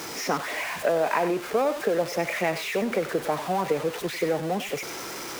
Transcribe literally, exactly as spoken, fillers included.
Euh, à l'époque, lors de sa création, quelques parents avaient retroussé leurs manches.